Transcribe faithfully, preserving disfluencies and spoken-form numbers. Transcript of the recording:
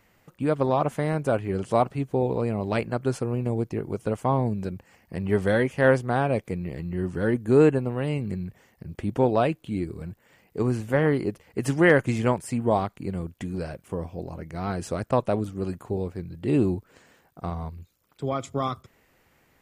you have a lot of fans out here. There's a lot of people, you know, lighting up this arena with your with their phones, and, and you're very charismatic, and and you're very good in the ring, and, and people like you. And it was very, it, it's rare because you don't see Rock, you know, do that for a whole lot of guys. So I thought that was really cool of him to do. Um, to watch Rock